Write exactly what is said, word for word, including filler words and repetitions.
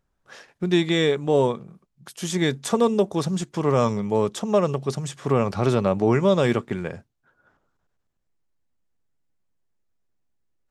근데 이게 뭐 주식에 천 원 넣고 삼십 퍼센트랑 뭐 천만 원 넣고 삼십 퍼센트랑 다르잖아. 뭐 얼마나 잃었길래.